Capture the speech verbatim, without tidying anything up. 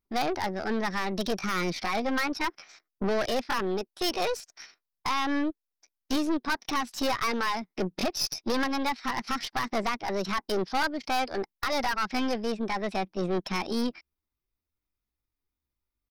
Welt, also unserer digitalen Stallgemeinschaft, wo Eva Mitglied ist, ähm, diesen Podcast hier einmal gepitcht, wie man in der Fachsprache sagt. Also ich habe ihn vorgestellt und alle darauf hingewiesen, dass es jetzt diesen K I